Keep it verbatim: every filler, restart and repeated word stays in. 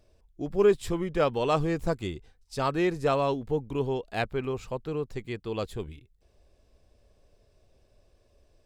উপরের ছবিটা বলা হয়ে থাকে চাঁদের যাওয়া উপগ্রহ অ্যাপোলো সতেরো থেকে তোলা ছবি